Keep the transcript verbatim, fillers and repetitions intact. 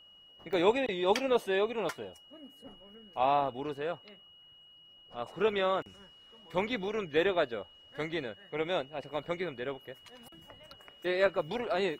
그러니까 여기, 여기로 넣었어요? 여기로 넣었어요? 그건 전 모르는데. 아, 모르세요? 예. 아, 그러면 변기 물은 내려가죠? 변기는. 네. 그러면, 아, 잠깐만, 변기 좀 내려볼게. 예, 약간 물을, 아니,